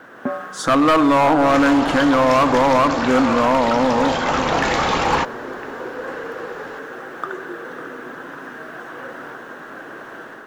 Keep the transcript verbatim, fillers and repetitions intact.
صلى الله عليك يا أبا عبد الله